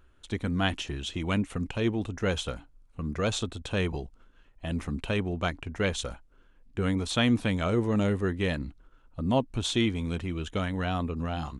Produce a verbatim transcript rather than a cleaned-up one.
stick and matches, he went from table to dresser, from dresser to table, and from table back to dresser, doing the same thing over and over again, and not perceiving that he was going round and round.